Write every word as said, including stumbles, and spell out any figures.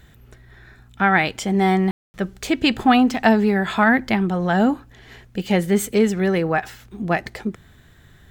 All right, and then the tippy point of your heart down below, because this is really what what